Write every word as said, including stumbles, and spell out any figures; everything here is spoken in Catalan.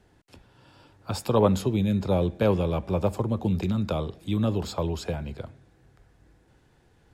Es troben sovint entre el peu de la plataforma continental i una dorsal oceànica.